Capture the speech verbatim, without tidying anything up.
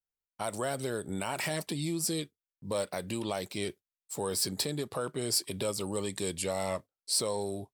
I'd rather not have to use it, but I do like it for its intended purpose. It does a really good job. So